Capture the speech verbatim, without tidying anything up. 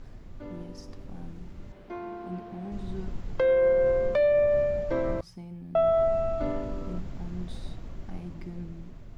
jest van in onze zijn in ons eigen